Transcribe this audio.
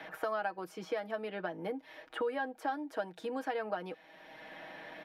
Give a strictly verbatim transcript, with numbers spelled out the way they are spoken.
작성하라고 지시한 혐의를 받는 조현천 전 기무사령관이